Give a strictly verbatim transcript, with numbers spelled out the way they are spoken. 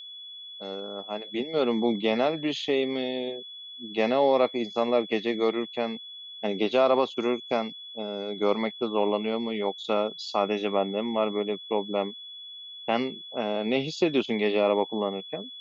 Ee, Hani bilmiyorum, bu genel bir şey mi? Genel olarak insanlar gece görürken, yani gece araba sürürken e, görmekte zorlanıyor mu? Yoksa sadece bende mi var böyle bir problem? Sen e, ne hissediyorsun gece araba kullanırken?